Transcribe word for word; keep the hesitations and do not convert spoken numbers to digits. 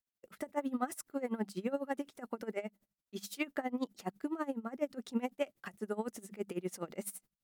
再びマスクへの需要ができたことで、いっしゅうかんにひゃくまいまでと決めて活動を続けているそうです。